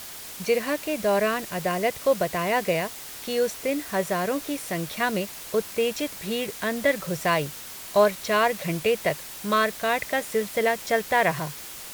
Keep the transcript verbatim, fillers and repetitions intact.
जिरह के दौरान अदालत को बताया गया, कि उस दिन हजारों की संख्या में उत्तेजित भीड़ अंदर घुस आई, और चार घंटे तक मारकाट का सिलसिला चलता रहा.